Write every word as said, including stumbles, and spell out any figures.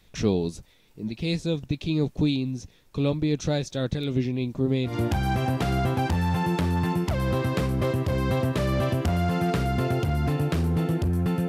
shows. In the case of The King of Queens, Columbia TriStar Television Incorporated remained